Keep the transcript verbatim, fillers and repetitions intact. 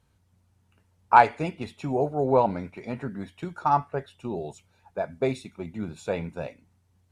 I think it's too overwhelming to introduce two complex tools that basically do the same thing.